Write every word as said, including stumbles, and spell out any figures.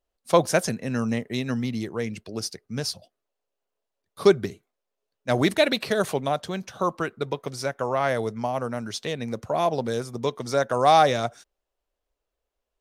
Folks, that's an interna- intermediate range ballistic missile. Could be. Now, we've got to be careful not to interpret the book of Zechariah with modern understanding. The problem is the book of Zechariah